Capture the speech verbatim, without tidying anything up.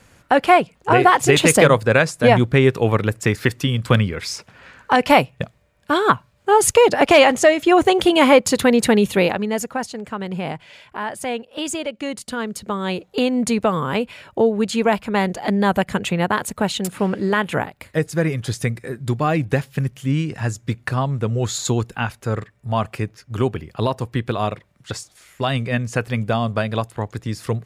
Okay. Oh, they, that's they interesting. They take care of the rest and yeah. you pay it over, let's say, fifteen, twenty years. Okay. Yeah. Ah, that's good. Okay. And so if you're thinking ahead to twenty twenty-three, I mean, there's a question come in here uh, saying, is it a good time to buy in Dubai or would you recommend another country? Now, that's a question from Ladrek. It's very interesting. Uh, Dubai definitely has become the most sought after market globally. A lot of people are just flying in, settling down, buying a lot of properties from